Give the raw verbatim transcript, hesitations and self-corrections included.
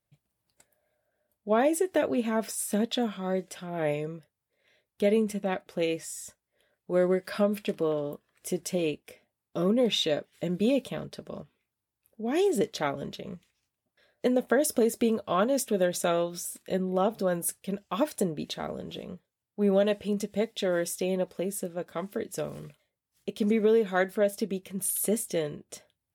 Why is it that we have such a hard time getting to that place where we're comfortable to take ownership and be accountable? Why is it challenging? In the first place, being honest with ourselves and loved ones can often be challenging. We want to paint a picture or stay in a place of a comfort zone. It can be really hard for us to be consistent